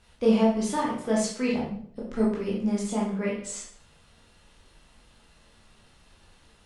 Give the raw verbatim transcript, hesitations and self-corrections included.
They have besides less freedom, appropriateness, and grace.